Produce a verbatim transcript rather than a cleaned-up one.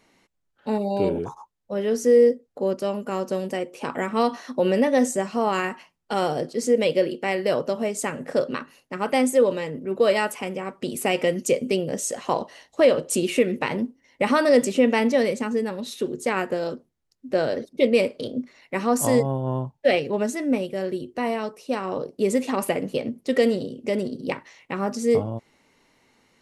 哦，对，我就是国中、高中在跳，然后我们那个时候啊，呃，就是每个礼拜六都会上课嘛，然后但是我们如果要参加比赛跟检定的时候，会有集训班，然后那个集训班就有点像是那种暑假的的训练营，然后是，哦，对，我们是每个礼拜要跳，也是跳三天，就跟你跟你一样，然后就是。哦